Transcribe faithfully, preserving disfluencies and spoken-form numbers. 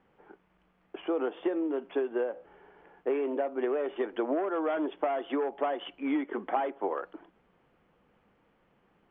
sort of similar to the E N W S. If the water runs past your place, you can pay for it.